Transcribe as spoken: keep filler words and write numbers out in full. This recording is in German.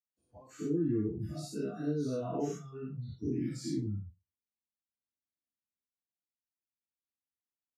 Portfolio umfasste alle seine Aufnahmen und Publikationen.